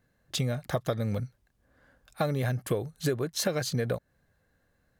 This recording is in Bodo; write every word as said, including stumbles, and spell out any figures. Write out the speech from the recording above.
आथिङा थाबथादोंमोन। आंनि हान्थुआव जोबोद सागासिनो दं।